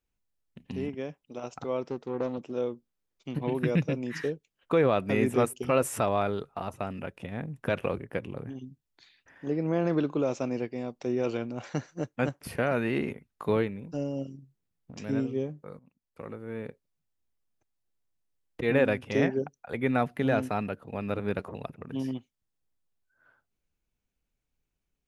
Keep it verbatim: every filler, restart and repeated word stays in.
हम्म, ठीक है, लास्ट बार तो थोड़ा मतलब हो गया था नीचे। कोई बात नहीं, अभी इस बार देखते थोड़ा हैं। सवाल आसान रखे हैं, कर लोगे कर लोगे। हम्म, लेकिन मैंने बिल्कुल आशा नहीं रखे हैं, आप तैयार रहना। अच्छा जी, कोई नहीं। हाँ, मैंने ठीक है। तो थोड़े से टेढ़े हम्म, रखे हैं, ठीक है। लेकिन आपके लिए हम्म। आसान रखूंगा, नरमी रखूंगा थोड़ी सी। हम्म।